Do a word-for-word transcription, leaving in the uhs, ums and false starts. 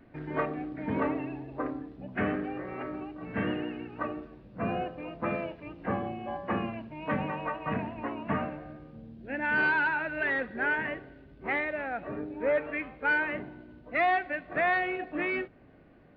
Went out last night, had a great big fight. Everything seems